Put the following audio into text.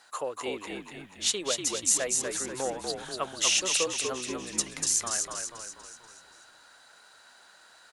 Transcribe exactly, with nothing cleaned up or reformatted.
Cordelia. She went insane with remorse and was shut up in a lunatic asylum.